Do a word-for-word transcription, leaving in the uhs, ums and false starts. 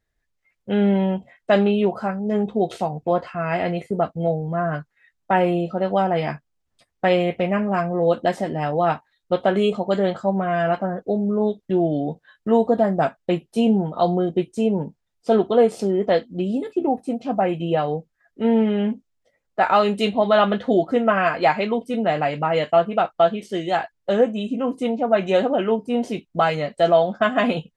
อืมแต่มีอยู่ครั้งหนึ่งถูกสองตัวท้ายอันนี้คือแบบงงมากไปเขาเรียกว่าอะไรอะไปไปนั่งล้างรถแล้วเสร็จแล้วอะลอตเตอรี่เขาก็เดินเข้ามาแล้วตอนนั้นอุ้มลูกอยู่ลูกก็ดันแบบไปจิ้มเอามือไปจิ้มสรุปก็เลยซื้อแต่ดีนะที่ลูกจิ้มแค่ใบเดียวอืมแต่เอาจริงๆพอเวลามันถูกขึ้นมาอยากให้ลูกจิ้มหลายๆใบอะตอนที่แบบตอนที่ซื้ออะเออดีที่ลูกจิ้มแค่ใบเดียวถ้าเกิดลูกจิ้มสิบใบเนี่ยจะร้องไห้